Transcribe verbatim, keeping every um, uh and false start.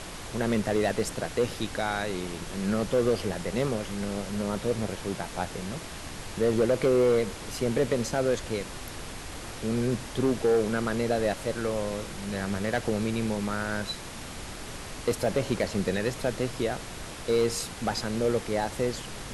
una mentalidad estratégica y no todos la tenemos, no, no a todos nos resulta fácil, ¿no? Entonces yo lo que siempre he pensado es que un truco, una manera de hacerlo de la manera como mínimo más estratégica, sin tener estrategia, es basando lo que haces